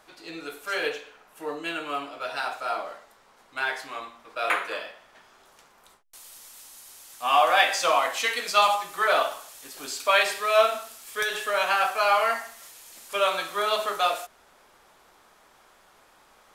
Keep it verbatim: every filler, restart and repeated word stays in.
into the fridge for a minimum of a half hour, maximum about a day. Alright, so our chicken's off the grill. It's with spice rub, fridge for a half hour, put on the grill for about